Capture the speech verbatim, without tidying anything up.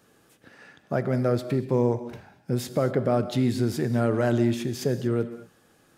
Like when those people spoke about Jesus in her rally, she said, you're a